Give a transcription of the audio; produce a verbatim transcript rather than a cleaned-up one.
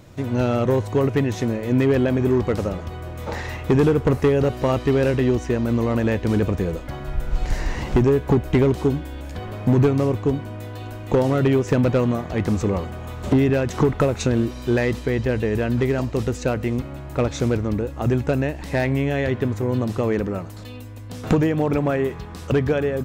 Rose gold finishing എന്നിവയെല്ലാം ഇതിൽ ഉൾപ്പെട്ടതാണ്. ഇതിലൊരു പ്രത്യേകത പാർട്ടി വെയറായിട്ട് യൂസ് ചെയ്യാം എന്നുള്ളതാണ് ഇതിലെ ഏറ്റവും വലിയ പ്രത്യേകത. ഇത് കുട്ടികൾക്കും മുതിർന്നവർക്കും കോമൺ ആയിട്ട് യൂസ് ചെയ്യാൻ പറ്റാവുന്ന ഐറ്റംസുകളാണ്. ഈ രാജ്കോട്ട് കളക്ഷനിൽ ലൈറ്റ് വെയിറ്റ് ആയിട്ട് രണ്ട് ഗ്രാം തൊട്ട് സ്റ്റാർട്ടിങ് കളക്ഷൻ വരുന്നുണ്ട്. അതിൽ തന്നെ ഹാങ്ങിങ് ആയ ഐറ്റംസുകളും നമുക്ക് അവൈലബിൾ ആണ്. പുതിയ മോഡലുമായി റിഗാലിയ